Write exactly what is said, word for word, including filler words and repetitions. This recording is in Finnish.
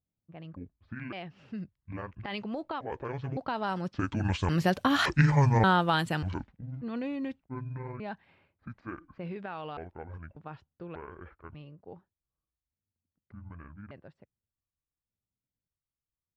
Niin kuin, tää niinku mukavaa, tai on se mukavaa, mutta se ei tunnu semmoiselta, ah, ihanaa, vaan semmoiselta, no niin, nyt mennään. Ja sitten se, se hyvä olo alkaa vähän niinku vasta tulee ehkä niinku kymmenen viisitoista